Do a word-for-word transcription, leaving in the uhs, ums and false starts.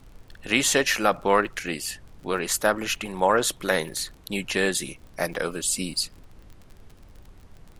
Research laboratories were established in Morris Plains, New Jersey, and overseas.